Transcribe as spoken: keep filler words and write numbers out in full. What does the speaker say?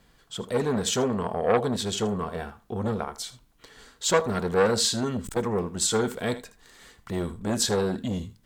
som alle nationer og organisationer er underlagt. Sådan har det været siden Federal Reserve Act blev vedtaget i